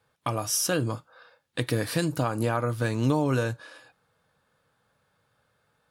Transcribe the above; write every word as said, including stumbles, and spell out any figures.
alla Selma, e che genta gnar vengole